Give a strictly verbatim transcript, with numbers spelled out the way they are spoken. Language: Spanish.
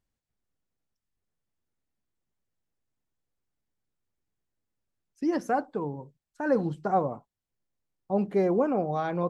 Sí, exacto. O sea, le gustaba. Aunque, bueno, anotó